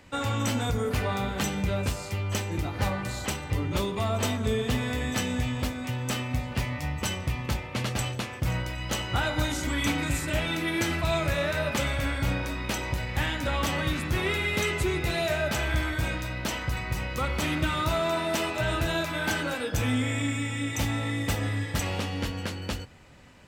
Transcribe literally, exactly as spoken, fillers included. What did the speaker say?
You'll never find us in a house where nobody lives. I wish we could stay here forever and always be together, but we know they'll never let it be.